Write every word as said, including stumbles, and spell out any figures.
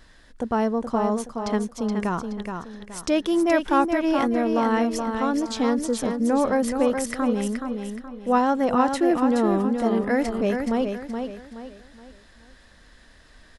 The Bible calls tempting God, staking their property and their lives upon the chances of no earthquakes coming, while they ought to have known that an earthquake might